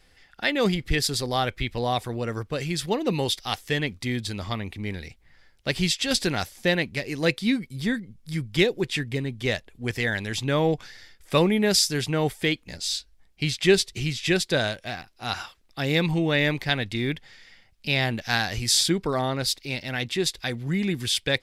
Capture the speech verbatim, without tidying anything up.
I know he pisses a lot of people off or whatever, but he's one of the most authentic dudes in the hunting community. Like, he's just an authentic guy. Like, you you're you get what you're going to get with Aaron. There's no phoniness. There's no fakeness. He's just he's just a, a, a I am who I am kind of dude. And uh, he's super honest. And, and I just, I really respect